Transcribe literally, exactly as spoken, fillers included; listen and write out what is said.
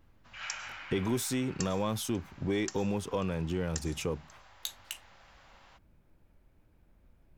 Egusi na one soup wey almost all Nigerians dey chop.